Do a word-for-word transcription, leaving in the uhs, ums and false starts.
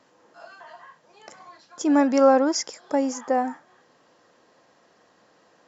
тима белорусских поезда